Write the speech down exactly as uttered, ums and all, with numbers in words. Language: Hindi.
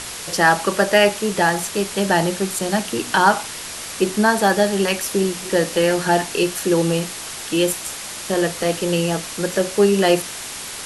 अच्छा, आपको पता है कि डांस के इतने बेनिफिट्स हैं ना कि आप इतना ज़्यादा रिलैक्स फील करते हो हर एक फ्लो में कि ऐसा लगता है कि नहीं अब मतलब कोई लाइफ